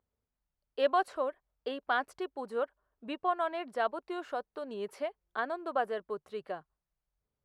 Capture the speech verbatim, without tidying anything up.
এ বছর এই পাঁচটি পুজোর বিপণনের যাবতীয় স্বত্ব নিয়েছে আনন্দবাজার পত্রিকা।